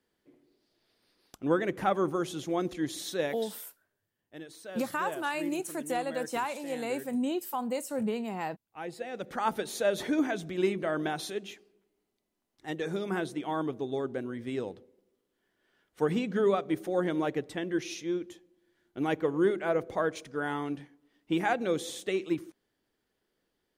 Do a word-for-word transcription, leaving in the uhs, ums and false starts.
And we're going to cover verses one through six. Of je gaat mij niet vertellen dat jij in je leven niet van dit soort dingen hebt. Isaiah the prophet says, "Who has believed our message? And to whom has the arm of the Lord been revealed? For he grew up before him like a tender shoot, and like a root out of parched ground. He had no stately